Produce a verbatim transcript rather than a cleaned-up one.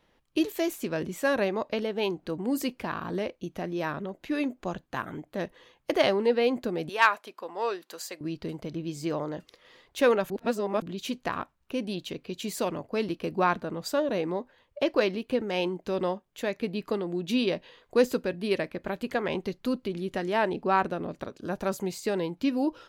Il Festival di Sanremo è l'evento musicale italiano più importante ed è un evento mediatico molto seguito in televisione. C'è una famosa pubblicità che dice che ci sono quelli che guardano Sanremo e quelli che mentono, cioè che dicono bugie. Questo per dire che praticamente tutti gli italiani guardano tra- la trasmissione in tivù